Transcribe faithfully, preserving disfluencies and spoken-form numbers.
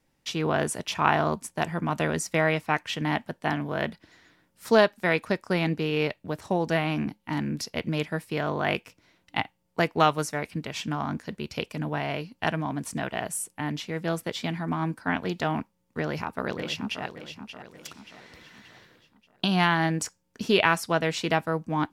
She was a child that her mother was very affectionate, but then would flip very quickly and be withholding, and it made her feel like like love was very conditional and could be taken away at a moment's notice. And she reveals that she and her mom currently don't really have a relationship. And he asked whether she'd ever want